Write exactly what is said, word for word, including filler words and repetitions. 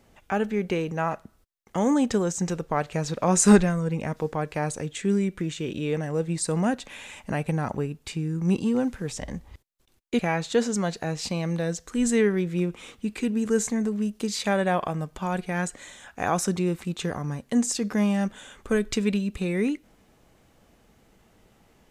out of your day, not only to listen to the podcast, but also downloading Apple Podcasts. I truly appreciate you and I love you so much, and I cannot wait to meet you in person. If you cash just as much as Sham does, please leave a review. You could be listener of the week, get shouted out on the podcast. I also do a feature on my Instagram, Productivity Perry.